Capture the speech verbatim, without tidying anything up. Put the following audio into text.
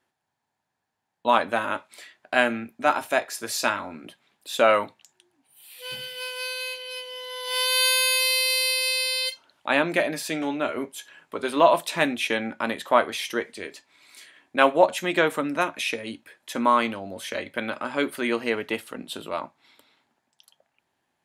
like that, um, that affects the sound. So I am getting a single note, but there's a lot of tension and it's quite restricted. Now watch me go from that shape to my normal shape, and hopefully you'll hear a difference as well.